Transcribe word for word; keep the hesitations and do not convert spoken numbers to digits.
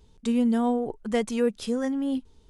Do you know that you're killing me?